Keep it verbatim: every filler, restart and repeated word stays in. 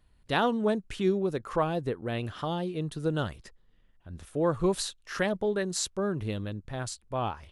Down went Pew with a cry that rang high into the night, and the four hoofs trampled and spurned him and passed by.